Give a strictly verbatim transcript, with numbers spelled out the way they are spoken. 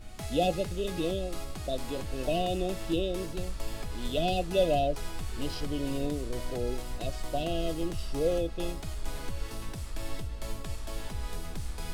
Я затвердел, как Геркулан у Пензе, и я для вас не шевельну рукой. Оставим счеты.